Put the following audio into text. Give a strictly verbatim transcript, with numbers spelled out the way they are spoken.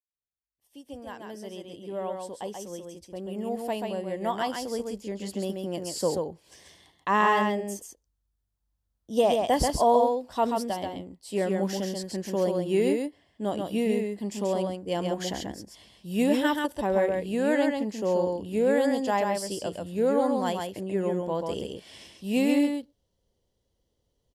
feeding that misery that you are also isolated, when you know fine well you're not isolated, you're just making it so. And yeah, this all comes down to your emotions controlling you, not you controlling the emotions. You have the power, you're in control, you're in the driver's seat of your own life and your own body. You